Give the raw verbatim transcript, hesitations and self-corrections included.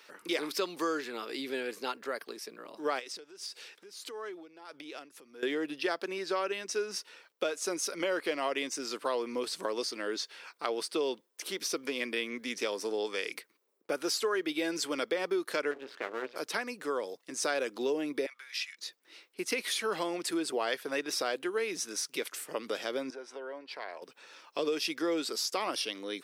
Yeah. Some version of it, even if it's not directly Cinderella. Right. So this this story would not be unfamiliar to Japanese audiences, but since American audiences are probably most of our listeners, I will still keep some of the ending details a little vague. But the story begins when a bamboo cutter discovers a tiny girl inside a glowing bamboo shoot. He takes her home to his wife, and they decide to raise this gift from the heavens as their own child. Although she grows astonishingly